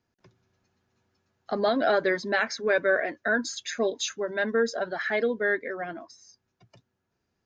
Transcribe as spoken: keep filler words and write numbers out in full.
Among others, Max Weber and Ernst Troeltsch were members of the Heidelberg Eranos.